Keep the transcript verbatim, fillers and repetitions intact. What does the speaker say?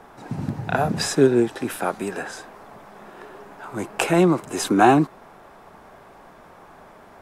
Absolutely fabulous. We came up this mountain.